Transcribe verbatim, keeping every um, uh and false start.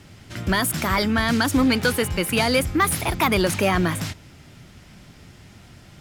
Más calma, más momentos especiales, más cerca de los que amas.